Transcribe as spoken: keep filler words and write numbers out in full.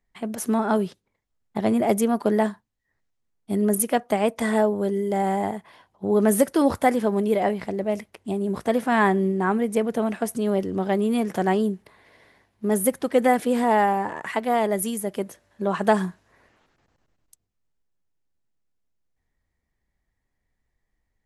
بحب اسمعه قوي. الاغاني القديمه كلها، المزيكا بتاعتها وال ومزيكته مختلفه، منير قوي، خلي بالك يعني مختلفه عن عمرو دياب وتامر حسني والمغنيين اللي طالعين. مزيكته كده فيها حاجه لذيذه كده لوحدها.